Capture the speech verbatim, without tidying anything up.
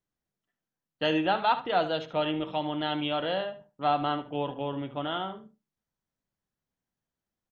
جدیدن وقتی ازش کاری میخوام و نمیاره و من غر غر میکنم